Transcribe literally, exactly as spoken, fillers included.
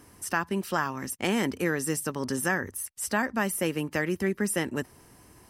stopping flowers, and irresistible desserts. Start by saving thirty-three percent with